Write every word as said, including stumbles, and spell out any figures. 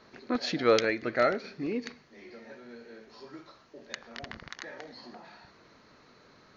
Dat ziet er wel redelijk uit, niet?